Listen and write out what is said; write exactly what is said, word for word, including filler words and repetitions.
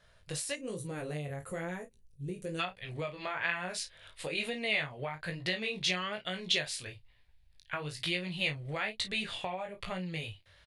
"The signals, my lad," I cried, leaping up and rubbing my eyes, for even now, while condemning John unjustly, I was giving him right to be hard upon me.